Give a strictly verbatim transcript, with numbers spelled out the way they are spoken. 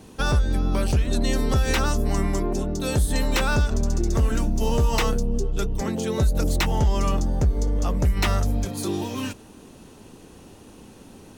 Ты по жизни моя, мой мы будто семья. Но любовь закончилась так скоро. Обнимаю и целую.